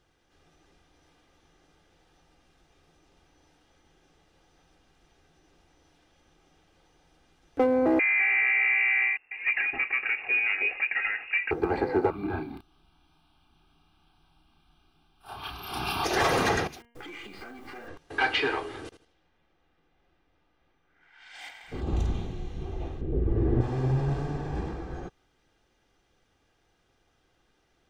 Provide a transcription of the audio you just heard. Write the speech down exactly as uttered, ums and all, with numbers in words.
Protože se zabírají. Příští stanice Kačerov.